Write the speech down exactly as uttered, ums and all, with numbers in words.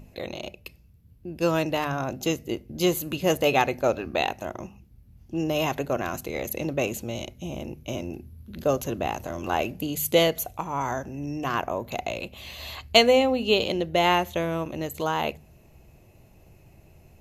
their neck going down just just because they got to go to the bathroom. And they have to go downstairs in the basement and and go to the bathroom. Like, these steps are not okay. And then we get in the bathroom and it's like,